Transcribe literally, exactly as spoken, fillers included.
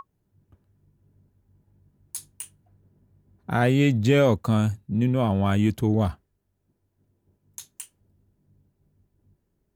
Ayé jẹ́ ọ̀kan nínú àwọn ayé tó wà.